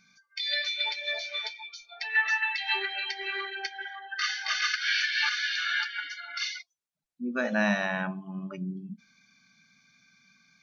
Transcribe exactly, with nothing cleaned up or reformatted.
Như vậy là mình